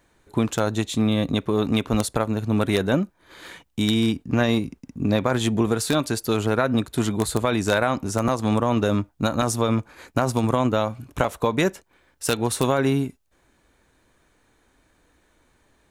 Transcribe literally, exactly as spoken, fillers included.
Kuńcza dzieci nie, niepo, niepełnosprawnych numer jeden. I naj, najbardziej bulwersujące jest to, że radni, którzy głosowali za, za nazwą, rondem, na, nazwą, nazwą Ronda Praw Kobiet, zagłosowali